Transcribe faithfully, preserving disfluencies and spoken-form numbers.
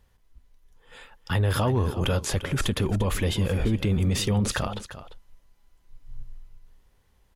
Eine raue oder zerklüftete Oberfläche erhöht den Emissionsgrad.